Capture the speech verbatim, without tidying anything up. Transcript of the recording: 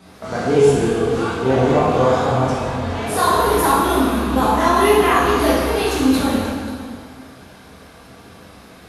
แบบนี้สื่อเรียนรอบตัวเขาสองหนึ่งสองหนึ่งบอกเล่าเรื่องราวที่เกิดขึ้นในชุมชน